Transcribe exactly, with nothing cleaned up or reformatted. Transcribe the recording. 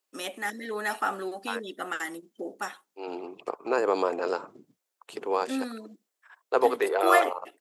เม็ดนะ ไม่รู้นะ ความรู้พใชี่่ มีประมาณนี้ ถูกเปล่า? อืม ป น่าจะประมาณนั้นแหละครับ คิดว่าอืใช่ ม แล้วปกติ เอ่อ กล้วย